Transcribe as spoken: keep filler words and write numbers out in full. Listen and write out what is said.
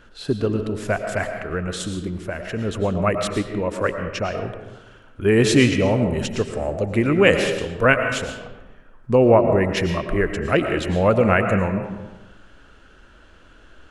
said the little fat factor in a soothing fashion, as one might speak to a frightened child. "This is young Mister Fothergill West of Branksome, though what brings him up here tonight is more than I can un-